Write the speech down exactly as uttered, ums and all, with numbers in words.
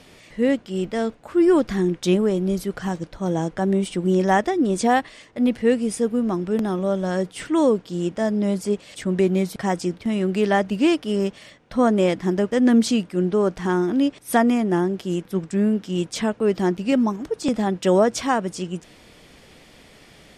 벽이 더 쿠요탕 제외 내주카가 토라 가면 슈긴라다 니차 아니 벽이 서구 망불나로라 출로기 다 뇌지 준비 내주카지 통용기라 디게기 토네 단덕 넘시 균도 당니 산에 난기 죽중기 차고이 당 디게 망부지 당 저와 차버지기